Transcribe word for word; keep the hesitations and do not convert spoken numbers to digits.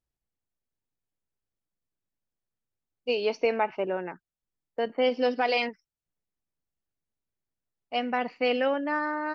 Sí, yo estoy en Barcelona. Entonces, los valen en Barcelona.